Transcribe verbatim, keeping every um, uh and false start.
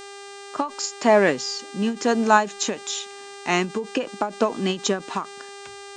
Cox Terrace, Newton Life Church and Bukit Batok Nature Park.